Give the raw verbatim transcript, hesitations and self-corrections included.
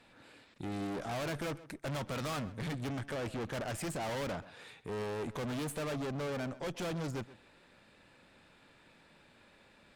Y ahora creo que, no, perdón, yo me acabo de equivocar, así es ahora. Eh, cuando yo estaba yendo eran ocho años de